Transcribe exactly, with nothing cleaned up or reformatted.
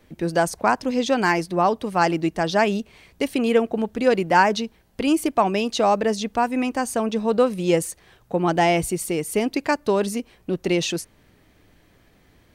Municípios das quatro regionais do Alto Vale do Itajaí definiram como prioridade principalmente obras de pavimentação de rodovias, como a da S C cento e quatorze, no trecho